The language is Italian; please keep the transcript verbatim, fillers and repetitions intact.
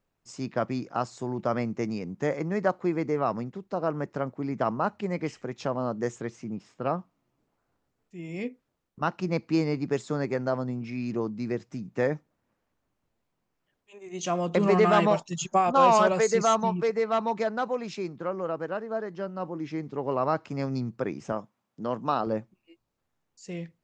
si capì assolutamente niente e noi da qui vedevamo in tutta calma e tranquillità macchine che sfrecciavano a destra e a sinistra, Sì. macchine piene di persone che andavano in giro divertite Quindi diciamo e tu non hai vedevamo partecipato, hai no e solo vedevamo assistito. vedevamo che a Napoli Centro, allora per arrivare già a Napoli Centro con la macchina è un'impresa normale. Sì.